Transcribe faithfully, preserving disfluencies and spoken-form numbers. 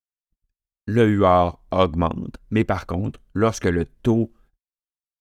l'E U R augmente. Mais par contre, lorsque le taux